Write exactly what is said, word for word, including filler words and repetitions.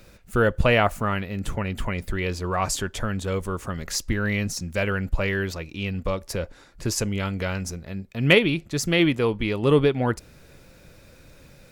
for a playoff run in twenty twenty-three as the roster turns over from experienced and veteran players like Ian Book to to some young guns, and and, and maybe, just maybe, there'll be a little bit more t-